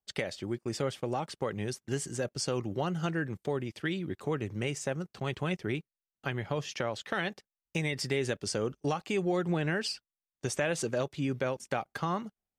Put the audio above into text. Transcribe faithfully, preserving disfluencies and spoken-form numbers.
Cast, your weekly source for Locksport news. This is episode one forty-three, recorded May seventh, twenty twenty-three. I'm your host, Charles Current, and in today's episode, Lockheed Award winners, the status of L P U belts dot com,